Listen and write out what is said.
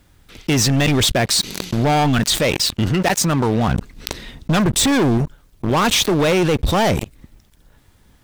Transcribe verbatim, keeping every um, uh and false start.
is in many respects wrong on its face. Mm-hmm. That's number one. Number two, watch the way they play.